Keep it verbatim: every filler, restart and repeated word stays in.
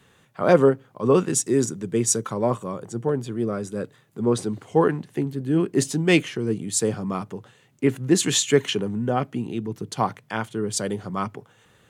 However, although this is the basic halacha, it's important to realize that the most important thing to do is to make sure that you say hamapel. If this restriction of not being able to talk after reciting hamapel